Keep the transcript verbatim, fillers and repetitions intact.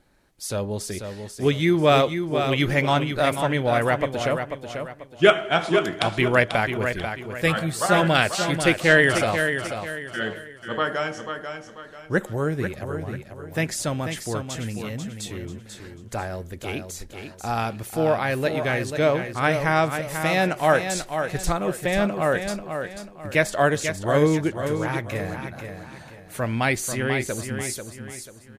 So we'll see. So we'll see. Will you uh, will you, uh, will you hang on you uh, for me while I wrap up the show? Wrap up the show. Yeah, absolutely. I'll be right back with you. Thank you so much. You take care of yourself. Take care of yourself. Bye bye guys. Bye bye guys. Rick Worthy, Rick everyone. Worthy. Thanks so much Thanks for so much tuning for in tuning to, in to Dial the Gate. Uh, before uh, I let you guys go, you guys I have, I have fan, art. fan art. Katano fan, fan art. art. Guest artist Guest Rogue, Rogue Dragon. Dragon. From my series, From my that, was series that was